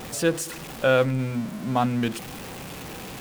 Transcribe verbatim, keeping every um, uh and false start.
Bis jetzt ähm, man mit